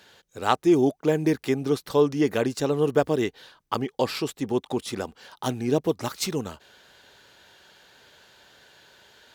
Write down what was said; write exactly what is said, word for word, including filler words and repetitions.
রাতে ওকল্যাণ্ডের কেন্দ্রস্থল দিয়ে গাড়ি চালানোর ব্যাপারে আমি অস্বস্তি বোধ করছিলাম আর নিরাপদ লাগছিল না।